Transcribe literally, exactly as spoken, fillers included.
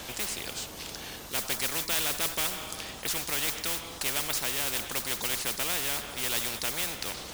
La Pequerruta en la Tapa es un proyecto que va más allá del propio Colegio Atalaya y el Ayuntamiento.